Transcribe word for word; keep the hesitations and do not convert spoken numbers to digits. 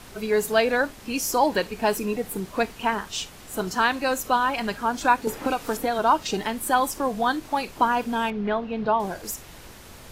Years later, he sold it because he needed some quick cash. Some time goes by and the contract is put up for sale at auction and sells for one point five nine million dollars.